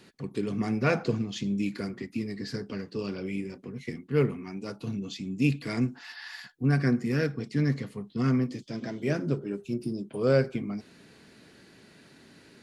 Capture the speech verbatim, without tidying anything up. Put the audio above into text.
porque los mandatos nos indican que tiene que ser para toda la vida, por ejemplo. Los mandatos nos indican una cantidad de cuestiones que afortunadamente están cambiando, pero quién tiene el poder, quién maneja